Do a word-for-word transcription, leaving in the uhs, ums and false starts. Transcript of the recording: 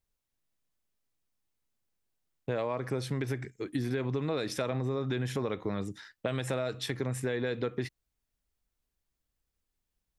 Ya o arkadaşım bir tık üzülüyor bu durumda da işte aramızda da dönüşlü olarak kullanırız. Ben mesela Çakır'ın silahıyla dört beş